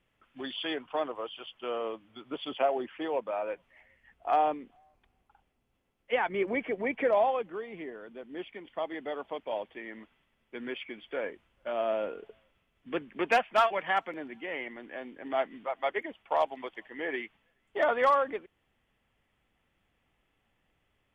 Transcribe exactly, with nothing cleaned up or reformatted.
we see in front of us. Just uh, th- this is how we feel about it. Um, yeah, I mean, we could we could all agree here that Michigan's probably a better football team than Michigan State. Uh, but but that's not what happened in the game. And, and, and my my biggest problem with the committee, yeah, the Oregon